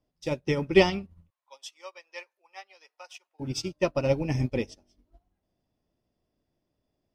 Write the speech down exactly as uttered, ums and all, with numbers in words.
Chateaubriand consiguió vender un año de espacio publicista para algunas empresas.